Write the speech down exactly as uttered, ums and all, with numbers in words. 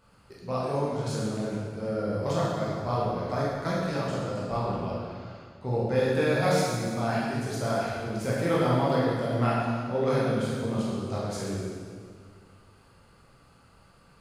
onko se sellainen ö, osakkaita palveluja, Kaik, kaikkia osakkaita palveluja, K P T S, niin mä itse sitä, kun sitä kirjoitetaan monta kertaa, niin mä oon lyhentänyt sen kunnossa, että tarvitsee